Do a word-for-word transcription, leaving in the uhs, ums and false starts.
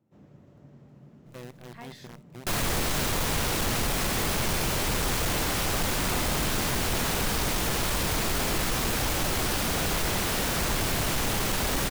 开始。